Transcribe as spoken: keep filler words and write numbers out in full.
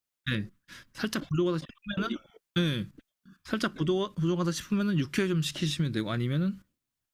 네. 살짝 부족하다 싶으면은 네. 살짝 부족, 부족하다 싶으면은 육회 좀 시키시면 되고 아니면은